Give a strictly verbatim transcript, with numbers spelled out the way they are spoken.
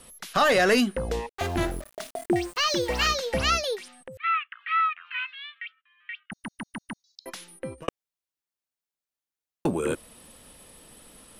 Hi, Ellie. Ellie, Ellie, Ellie. Word.